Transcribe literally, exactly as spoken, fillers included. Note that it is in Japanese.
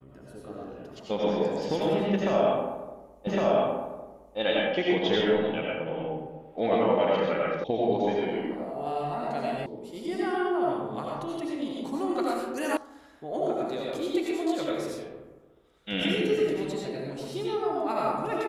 そうそうそう。その辺ってさ、えさ、えらい、結構違うもんじゃないこの音楽がある人じゃない方向性というか。ああ、なんかね、ヒゲダンは圧倒的にこの音楽が、もう音楽って聴いて気持ちいいわけですよ。聴いてて気持ちいいんだけど、ヒゲダンは、ああ、これ